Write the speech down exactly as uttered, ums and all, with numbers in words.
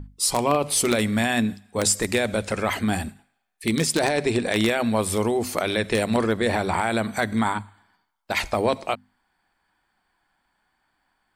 صلاة سليمان واستجابة الرحمن. في مثل هذه الأيام والظروف التي يمر بها العالم أجمع تحت وطأة